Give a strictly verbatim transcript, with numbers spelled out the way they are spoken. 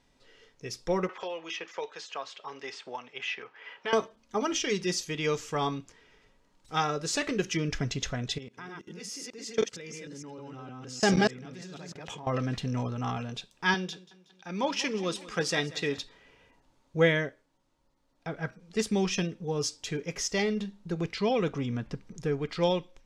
this border poll, we should focus just on this one issue. Now, I want to show you this video from uh, the second of June twenty twenty. And this, is, this took place in the Northern Ireland Assembly. Now, this is like a parliament in Northern Ireland. And a motion was presented where uh, uh, this motion was to extend the withdrawal agreement, the, the withdrawal